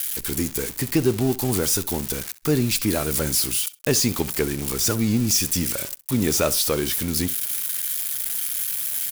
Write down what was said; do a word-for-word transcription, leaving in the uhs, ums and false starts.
Acredita que cada boa conversa conta para inspirar avanços, assim como cada inovação e iniciativa. Conheça as histórias que nos inspiram.